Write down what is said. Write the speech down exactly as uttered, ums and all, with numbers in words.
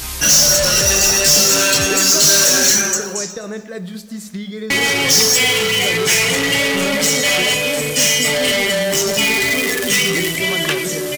Le roi éternel, la Justice League et les autres.